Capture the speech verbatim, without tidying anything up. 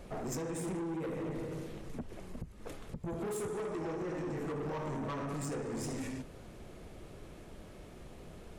les industries minières, pour concevoir des modèles de développement urbain plus inclusifs.